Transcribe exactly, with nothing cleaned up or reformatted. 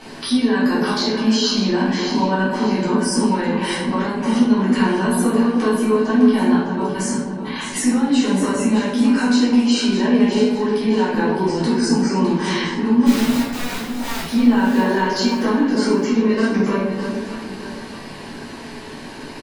기라가 갑자기 시라 뭐가 고개도 숨을 뭐라도 너무 달라서 대우까지 단계 하나 먹었어. Sırvan şansa sinaki kapçaki şiler yani por gilaga gozduk sumsum. Lumu gilaga la çiktan tusu tirmela dubai.